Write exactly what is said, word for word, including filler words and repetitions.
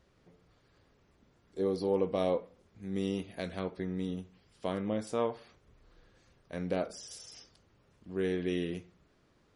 it was all about me and helping me find myself. And that's really